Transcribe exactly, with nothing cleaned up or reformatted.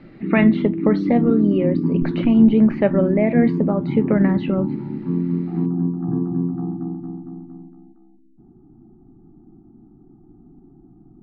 friendship for several years, exchanging several letters about supernatural.